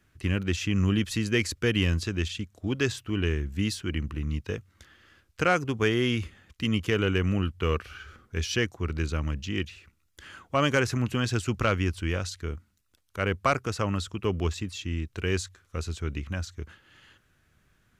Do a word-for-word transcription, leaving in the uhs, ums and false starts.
tineri, deși nu lipsiți de experiențe, deși cu destule visuri împlinite, trag după ei tinichelele multor eșecuri, dezamăgiri, oameni care se mulțumesc să supraviețuiască, care parcă s-au născut obosiți și trăiesc ca să se odihnească.